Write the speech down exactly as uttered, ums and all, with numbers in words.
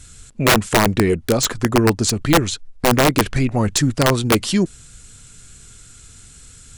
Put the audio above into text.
One fine day at dusk, the girl disappears, and I get paid my two thousand A Q.